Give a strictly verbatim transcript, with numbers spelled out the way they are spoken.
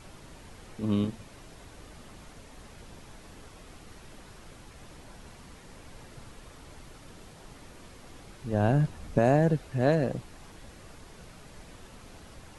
Hmm. यार पैर है।